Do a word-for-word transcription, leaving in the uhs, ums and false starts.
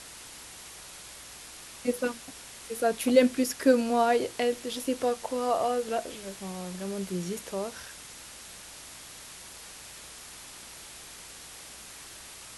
C'est ça. C'est ça. Tu l'aimes plus que moi, elle, je sais pas quoi. Oh là, je enfin, vraiment des histoires.